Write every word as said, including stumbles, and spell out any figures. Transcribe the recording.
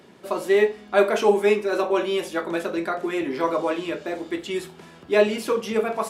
Fazer, aí o cachorro vem, traz a bolinha, você já começa a brincar com ele, joga a bolinha, pega o petisco, e ali seu dia vai passar